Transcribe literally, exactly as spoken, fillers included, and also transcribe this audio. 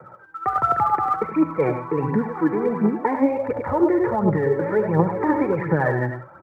C'était les douze coups d'énergie avec trente-deux trente-deux, voyant un téléphone.